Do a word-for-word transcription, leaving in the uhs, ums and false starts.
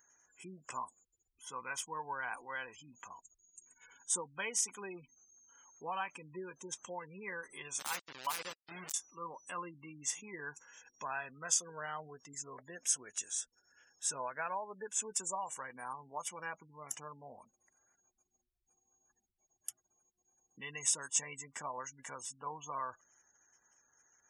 heat pump. So that's where we're at. We're at a heat pump. So basically, what I can do at this point here is I can light up these little L E Ds here by messing around with these little dip switches. So I got all the dip switches off right now. Watch what happens when I turn them on. Then they start changing colors because those are